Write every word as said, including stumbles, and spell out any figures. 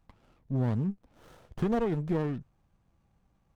원 전화로 연결